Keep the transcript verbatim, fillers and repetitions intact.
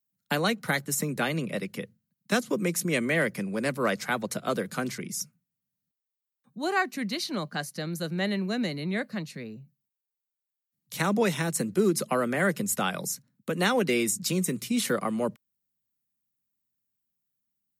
I like practicing dining etiquette. That's what makes me American whenever I travel to other countries. What are traditional customs of men and women in your country? Cowboy hats and boots are American styles, but nowadays jeans and t-shirt are more